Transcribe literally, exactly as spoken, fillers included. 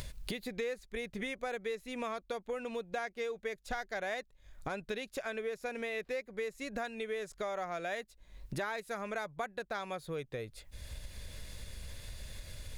किछु देश पृथ्वी पर बेसी महत्वपूर्ण मुद्दा के उपेक्षा करैत अंतरिक्ष अन्वेषण में एतेक बेसी धन निवेश कऽ रहल अछि जाहिसँ हमरा बड्ड तामस होइत अछि।